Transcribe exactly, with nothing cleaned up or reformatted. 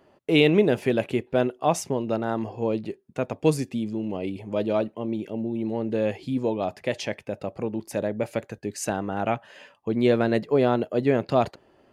Én mindenféleképpen azt mondanám, hogy tehát a pozitívumai, vagy ami amúgy mond hívogat, kecsegtet a producerek, befektetők számára, hogy nyilván egy olyan, egy olyan tartalom